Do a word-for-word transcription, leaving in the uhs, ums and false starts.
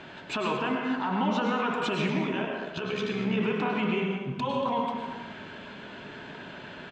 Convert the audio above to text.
przelotem, a może nawet przezimuje, żebyście mnie wyprawili dokąd